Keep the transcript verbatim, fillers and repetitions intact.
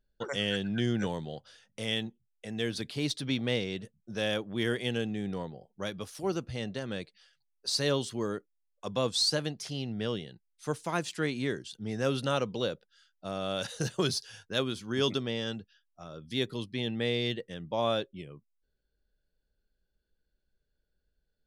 and new normal. And and there's a case to be made that we're in a new normal, right? Before the pandemic, sales were above seventeen million for five straight years. I mean, that was not a blip. Uh, that was that was real demand, uh, vehicles being made and bought, you know,